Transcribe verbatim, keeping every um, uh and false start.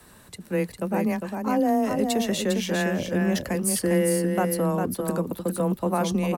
czy projektowania, ale cieszę się, że mieszkańcy bardzo do tego podchodzą poważnie